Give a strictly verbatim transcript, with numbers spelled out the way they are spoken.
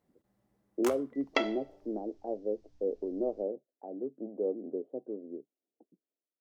L'altitude maximale avec est au nord-est, à l'oppidum de Châteauvieux.